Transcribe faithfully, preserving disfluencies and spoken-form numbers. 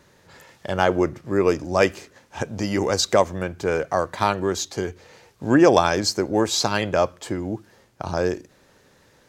And I would really like the U S government, uh, our Congress, to realize that we're signed up to uh,